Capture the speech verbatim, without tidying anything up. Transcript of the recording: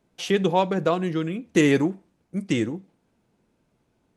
cachê do Robert Downey júnior inteiro, inteiro,